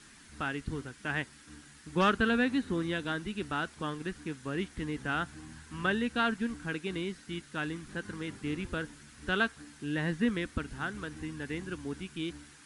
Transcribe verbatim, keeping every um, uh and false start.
पारित हो सकता है। गौरतलब है कि सोनिया गांधी के बाद कांग्रेस के वरिष्ठ नेता मल्लिकार्जुन खड़गे ने शीतकालीन सत्र में देरी पर तल्ख लहजे में प्रधानमंत्री नरेंद्र मोदी के